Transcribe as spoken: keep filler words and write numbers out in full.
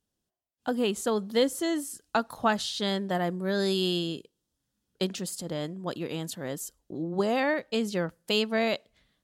Okay, so this is a question that I'm really interested in what your answer is. Where is your favorite